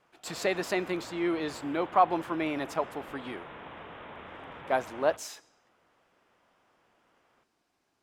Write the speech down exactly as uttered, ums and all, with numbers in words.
To say the same things to you is no problem for me, and it's helpful for you. Guys, let's